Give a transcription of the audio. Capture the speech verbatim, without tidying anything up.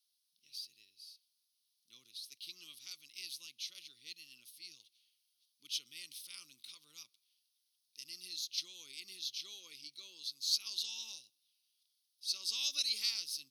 Yes, it is. Notice, the kingdom of heaven is like treasure hidden in a field, which a man found and covered up. Then in his joy, in his joy, he goes and sells all, sells all that he has and